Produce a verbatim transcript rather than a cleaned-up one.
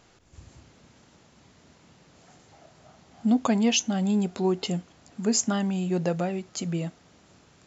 ну конечно они не плоти вы с нами ее добавить тебе